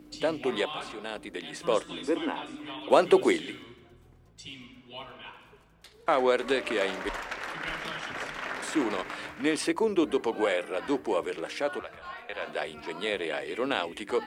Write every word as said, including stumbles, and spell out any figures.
tanto gli appassionati degli sport invernali quanto quelli. Howard, che ha inventato nessuno, nel secondo dopoguerra, dopo aver lasciato la carriera da ingegnere aeronautico,